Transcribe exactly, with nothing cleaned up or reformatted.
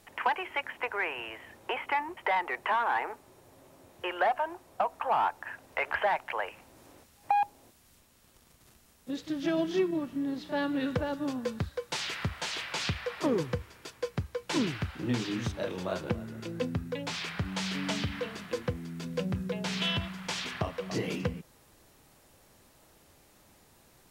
twenty-six degrees, Eastern Standard Time, eleven o'clock exactly. Mister Georgie Wood and his family of baboons. Mm. Mm. News at eleven. Update.